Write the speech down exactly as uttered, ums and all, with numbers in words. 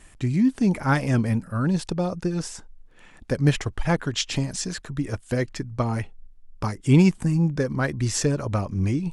Do you think I am in earnest about this? That Mister Packard's chances could be affected by, by anything that might be said about me?